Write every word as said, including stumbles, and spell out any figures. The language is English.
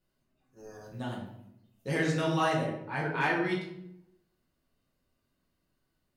Yeah. None. There's no lie there. I I read